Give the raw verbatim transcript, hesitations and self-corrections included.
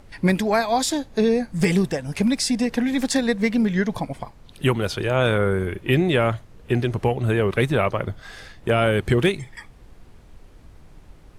Men du er også øh, veluddannet. Kan man ikke sige det? Kan du lige fortælle lidt, hvilket miljø du kommer fra? Jo, men altså, jeg, øh, inden jeg endte ind på Borgen, havde jeg jo et rigtigt arbejde. Jeg er P H D.